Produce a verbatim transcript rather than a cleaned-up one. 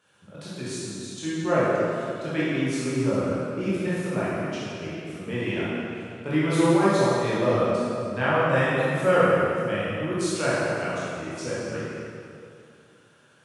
at a distance too great to be easily heard, even if the language had been familiar. But he was always on the alert, now and then conferring with men who had straggled out of the assembly.